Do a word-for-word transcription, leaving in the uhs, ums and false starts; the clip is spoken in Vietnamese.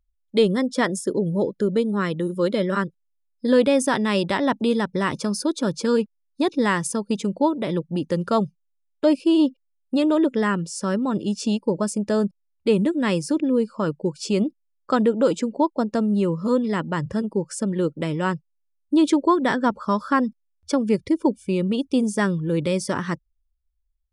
để ngăn chặn sự ủng hộ từ bên ngoài đối với Đài Loan. Lời đe dọa này đã lặp đi lặp lại trong suốt trò chơi, nhất là sau khi Trung Quốc đại lục bị tấn công. Đôi khi, những nỗ lực làm xói mòn ý chí của Washington để nước này rút lui khỏi cuộc chiến còn được đội Trung Quốc quan tâm nhiều hơn là bản thân cuộc xâm lược Đài Loan. Nhưng Trung Quốc đã gặp khó khăn trong việc thuyết phục phía Mỹ tin rằng lời đe dọa hạt